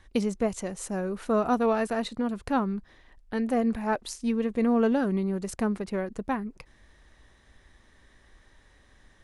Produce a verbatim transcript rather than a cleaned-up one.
It is better so, for otherwise I should not have come, and then perhaps you would have been all alone in your discomfiture at the bank.